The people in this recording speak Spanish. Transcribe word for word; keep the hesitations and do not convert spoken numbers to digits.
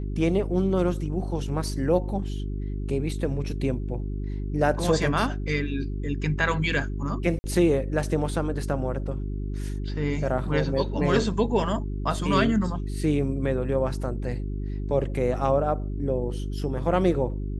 tiene uno de los dibujos más locos que he visto en mucho tiempo. La ¿Cómo se llama? El, el Kentaro Miura, ¿no? Que, sí, lastimosamente está muerto. Sí, Carajo, murió hace me, poco, me, murió hace poco, ¿no? Hace sí, unos años nomás. Sí, me dolió bastante. Porque ahora los, su mejor amigo